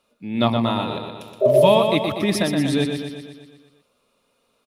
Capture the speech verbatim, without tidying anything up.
Normal. Va écouter sa musique.